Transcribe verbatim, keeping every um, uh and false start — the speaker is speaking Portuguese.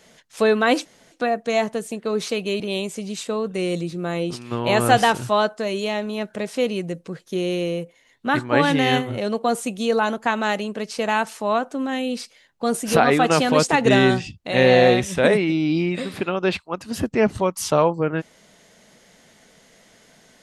Foi o mais pe- perto assim que eu cheguei à experiência de show deles, mas essa da Nossa, foto aí é a minha preferida, porque marcou, né? imagino. Eu não consegui ir lá no camarim para tirar a foto, mas consegui uma Saiu na fotinha no foto Instagram. deles. É É. isso aí. E no final das contas você tem a foto salva, né?